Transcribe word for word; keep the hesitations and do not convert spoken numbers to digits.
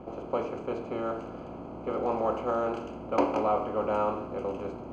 Just place your fist here, give it one more turn, don't allow it to go down, it'll just